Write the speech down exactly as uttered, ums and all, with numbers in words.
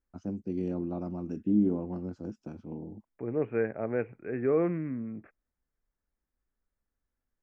a gente que hablara mal de ti o alguna cosa de estas? O... Pues no sé, a ver, eh, yo mm,